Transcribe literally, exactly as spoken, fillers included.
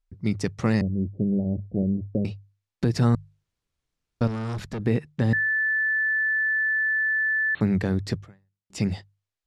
me to prayer meeting last Wednesday, but I laughed a bit then and go to prayer meeting.